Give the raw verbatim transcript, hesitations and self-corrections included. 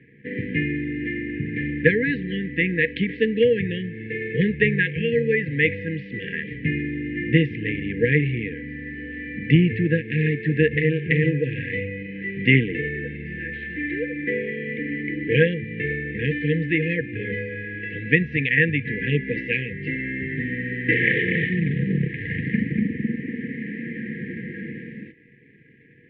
There is one thing that keeps them going, though. One thing that always makes them smile. This lady right here. D to the I to the L L Y. Dilly. Well, now comes the hard part. Convincing Andy to help us out.